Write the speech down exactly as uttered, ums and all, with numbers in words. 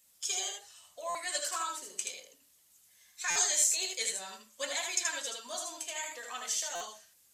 kid, or you're the Kung Fu kid. How is escapism when every time there's a Muslim character on a show,